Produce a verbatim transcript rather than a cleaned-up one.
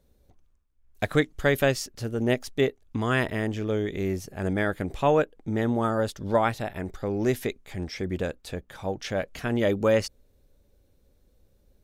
A quick preface to the next bit. Maya Angelou is an American poet, memoirist, writer, and prolific contributor to culture. Kanye West